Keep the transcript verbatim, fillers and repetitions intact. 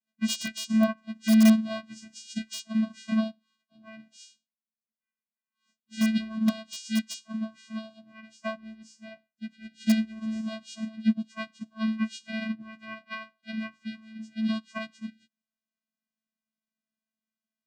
Mystics not opinion of six emotional awareness. You will not six emotional awareness. That means that if you think really about something, you try to understand where they're at and their feelings, and you try to